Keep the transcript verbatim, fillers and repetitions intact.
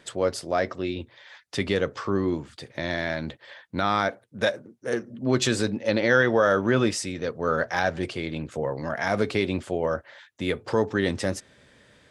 It's what's likely to get approved, and not that, which is an, an area where I really see that we're advocating for. When we're advocating for the appropriate intensity